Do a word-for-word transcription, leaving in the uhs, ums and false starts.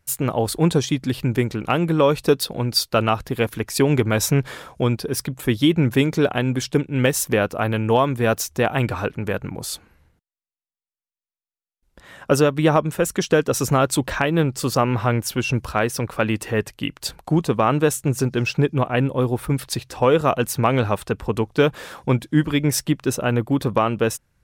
aus unterschiedlichen Winkeln angeleuchtet und danach die Reflexion gemessen. Und es gibt für jeden Winkel einen bestimmten Messwert, einen Normwert, der eingehalten werden muss. Also wir haben festgestellt, dass es nahezu keinen Zusammenhang zwischen Preis und Qualität gibt. Gute Warnwesten sind im Schnitt nur ein Euro fünfzig teurer als mangelhafte Produkte. Und übrigens gibt es eine gute Warnweste